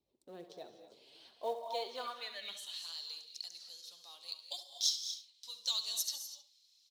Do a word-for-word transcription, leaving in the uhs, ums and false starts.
Verkligen. Och jag har med mig massa härligt energi från Bali. Och på dagens topp